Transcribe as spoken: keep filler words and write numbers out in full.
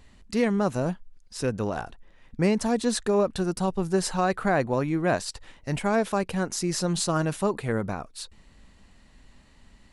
"Dear mother," said the lad, "mayn't I just go up to the top of this high crag while you rest, and try if I can't see some sign of folk hereabouts?"